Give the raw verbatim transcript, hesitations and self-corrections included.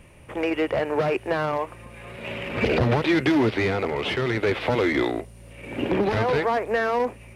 Needed and right now. And what do you do with the animals? Surely they follow you. Well, right now,